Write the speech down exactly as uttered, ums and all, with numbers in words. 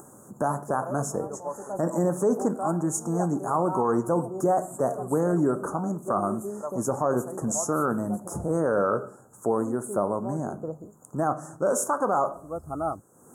back that message. And, and if they can understand the allegory, they'll get that where you're coming from is a heart of concern and care for your fellow man. Now, let's talk about